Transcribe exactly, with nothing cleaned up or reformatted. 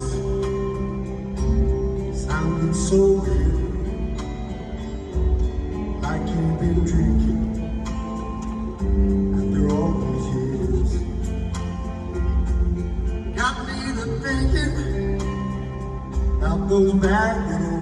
Sounding so real, like you've been drinking after all these years. Got me to thinking about those bad little